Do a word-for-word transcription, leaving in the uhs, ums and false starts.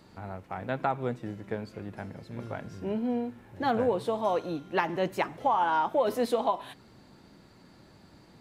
拿来发言，但大部分其实跟设计太没有什么关系。嗯哼，那如果说吼以懒得讲话啦，或者是说吼。